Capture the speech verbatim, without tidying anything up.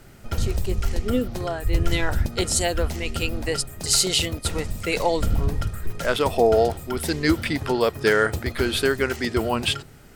to get the new blood in there instead of making the decisions with the old group. As a whole, with the new people up there, because they're going to be the ones